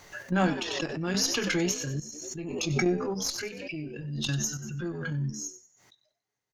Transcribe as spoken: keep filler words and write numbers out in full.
Note that most addresses link to Google Street View images of the buildings.